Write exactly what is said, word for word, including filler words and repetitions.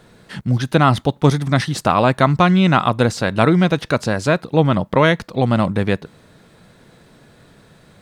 Můžete nás podpořit v naší stálé kampani na adrese darujme tečka cz lomeno projekt lomeno devět.